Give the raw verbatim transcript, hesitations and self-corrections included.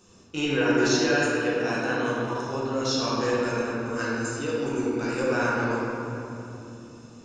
این روشی است که بعدا آنها خود را شاغل و در مهندسی علوم و یا برنامه